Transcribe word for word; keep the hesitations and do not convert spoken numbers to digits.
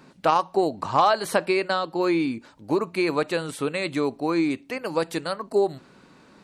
تاکو گھال سکے نہ کوئی، گر کے وچن سنے جو کوئی، تن وچنن کو